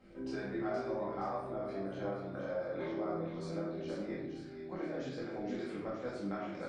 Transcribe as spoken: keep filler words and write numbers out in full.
زي بما انه عرفنا في مجال الاخوان والسلام الجميل، كل الاجهزه اللي موجوده في المركز من ناحيه